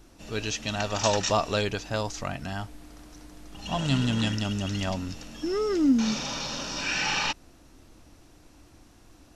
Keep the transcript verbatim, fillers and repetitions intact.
We're just gonna have a whole buttload of health right now. Om yum yum yum yum yum yum. Mm.